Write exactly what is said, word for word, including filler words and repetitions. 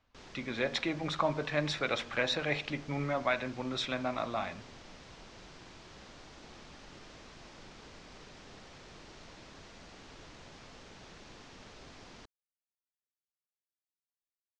Die Gesetzgebungskompetenz für das Presserecht liegt nunmehr bei den Bundesländern allein.